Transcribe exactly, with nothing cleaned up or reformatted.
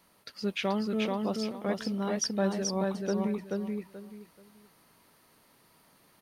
to the genre, the genre was recognized by the rockabilly